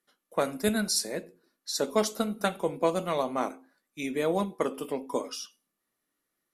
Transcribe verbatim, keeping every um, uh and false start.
Quan tenen set, s'acosten tant com poden a la mar i hi beuen per tot el cos.